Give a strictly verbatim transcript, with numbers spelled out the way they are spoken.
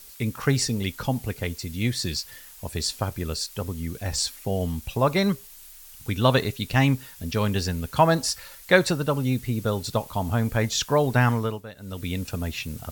increasingly complicated uses of his fabulous W S Form plugin. We'd love it if you came and joined us in the comments. Go to the W P builds dot com homepage, scroll down a little bit, and there'll be information